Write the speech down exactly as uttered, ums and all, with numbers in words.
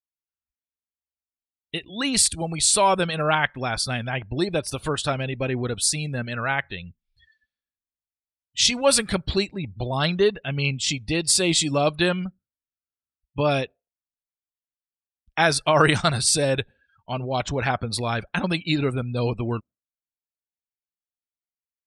at least when we saw them interact last night, and I believe that's the first time anybody would have seen them interacting, she wasn't completely blinded. I mean, she did say she loved him, but as Ariana said on Watch What Happens Live, I don't think either of them know the word.